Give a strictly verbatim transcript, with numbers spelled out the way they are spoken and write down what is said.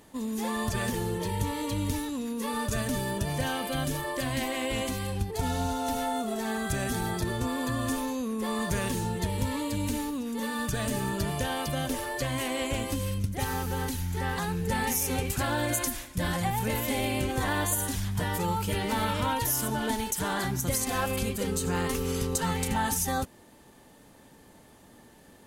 I'm not surprised, not everything lasts. I've broken my heart so many times, I've stopped keeping track. Talk to myself.